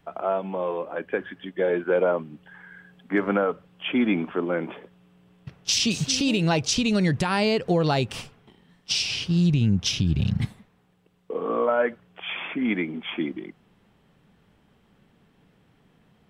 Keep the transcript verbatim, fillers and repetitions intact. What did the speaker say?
Um, uh, I texted you guys that I'm giving up cheating for Lent. Che- cheating, like cheating on your diet, or like cheating, cheating? Like cheating, cheating.